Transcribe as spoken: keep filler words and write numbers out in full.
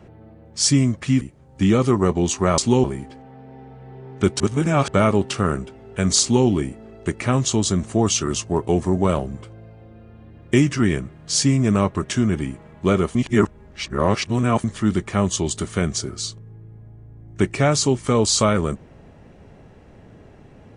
Seeing Peavy, the other rebels rallied slowly. The Tvitinout battle turned, and slowly, the council's enforcers were overwhelmed. Adrian, seeing an opportunity, led a fleet through the council's defenses. The castle fell silent.